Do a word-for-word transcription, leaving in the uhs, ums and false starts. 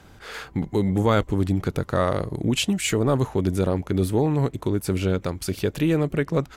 Буває поведінка така учнів, що вона виходить за рамки дозволеного, і коли це вже там психіатрія, наприклад,